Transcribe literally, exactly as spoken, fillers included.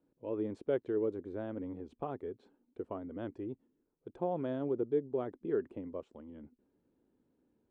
While the inspector was examining his pockets to find them empty, a tall man with a big black beard came bustling in.